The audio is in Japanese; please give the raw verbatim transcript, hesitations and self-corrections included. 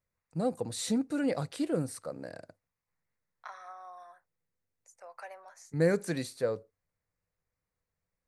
なんかもうシンプルに飽きるんすかね。ああ、ちょっとわかります。目移りしちゃう